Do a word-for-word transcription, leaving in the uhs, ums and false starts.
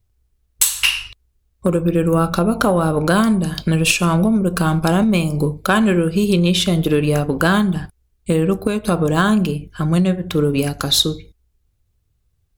Orubiri rwa Kabaka wa Buganda nirushangwa omuri Kampala Mengo kandi ruri haihi n'ishengero rya Buganda eririkwetwa Burange hamwe n'ebituro bya Kasubi.